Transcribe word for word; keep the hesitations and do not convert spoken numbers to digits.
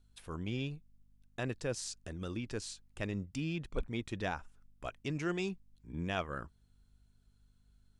For me, Anytus and Meletus can indeed put me to death, but injure me? Never.